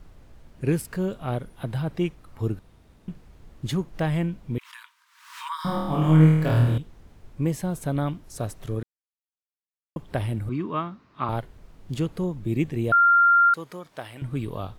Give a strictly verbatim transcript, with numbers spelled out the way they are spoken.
ᱨᱟᱹᱥᱠᱟᱹ ᱟᱨ ᱟᱫᱷᱟᱛᱢᱤᱠ ᱯᱷᱩᱨᱜᱟᱹᱞ ᱡᱷᱩᱸᱠ ᱛᱟᱦᱮᱱ ᱢᱤᱫᱴᱟᱝ ᱢᱟᱦᱟ ᱚᱱᱚᱬᱦᱮ ᱠᱟᱹᱦᱱᱤ ᱢᱮᱥᱟ ᱥᱟᱱᱟᱢ ᱥᱟᱥᱛᱨᱚ ᱨᱮ ᱛᱟᱦᱮᱱ ᱦᱩᱭᱩᱜᱼᱟ ᱟᱨ ᱡᱚᱛᱚ ᱵᱤᱨᱤᱫ ᱨᱮᱭᱟᱜ ᱥᱚᱫᱚᱨ ᱛᱟᱦᱮᱱ ᱦᱩᱭᱩᱜᱼᱟ ᱾